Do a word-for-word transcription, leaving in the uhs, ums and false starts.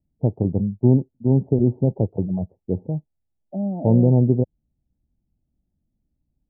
takıldım. Dune, Dune serisine takıldım açıkçası. Aa, Son evet. dönemde